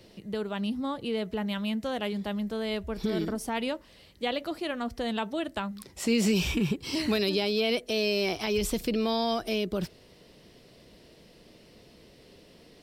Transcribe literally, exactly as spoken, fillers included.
de urbanismo y de planeamiento del Ayuntamiento de Puerto hmm. del Rosario. ¿Ya le cogieron a usted en la puerta? Sí, sí. Bueno, ya ayer, eh, ayer se firmó eh, por